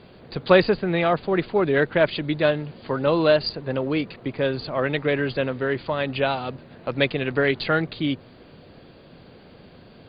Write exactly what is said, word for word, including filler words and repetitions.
To place us in the R forty-four, the aircraft should be done for no less than a week because our integrator has done a very fine job of making it a very turnkey